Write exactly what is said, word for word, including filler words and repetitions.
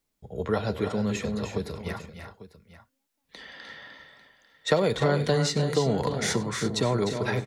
我不知道他最终的选择会怎么样。小伟突然担心跟我是不是交流不太